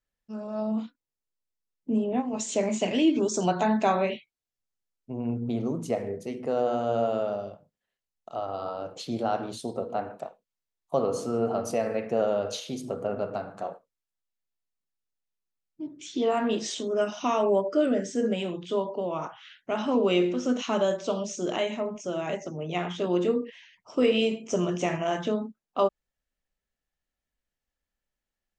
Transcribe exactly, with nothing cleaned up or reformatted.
呃，你让我想想，例如什么蛋糕诶？嗯，比如讲有这个呃提拉米苏的蛋糕，或者是好像那个 cheese 的那个蛋糕。提拉米苏的话，我个人是没有做过啊，然后我也不是他的忠实爱好者啊，怎么样，所以我就会怎么讲呢？就